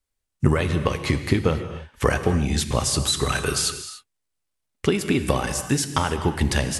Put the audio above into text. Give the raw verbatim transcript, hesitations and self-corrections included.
Narrated by Coop Cooper for Apple News Plus subscribers. Please be advised this article contains